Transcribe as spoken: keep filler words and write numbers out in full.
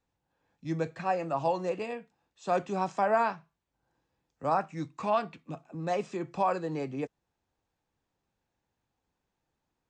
you mekayim the whole neder, so to hafara. Right? You can't mefer part of the neder.